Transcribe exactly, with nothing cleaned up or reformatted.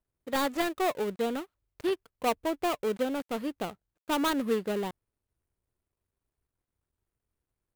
ରାଜାଙ୍କ ଓଜନ ଠିକ୍ କପୋତ ଓଜନ ସହିତ ସମାନ ହୋଇଗଲା।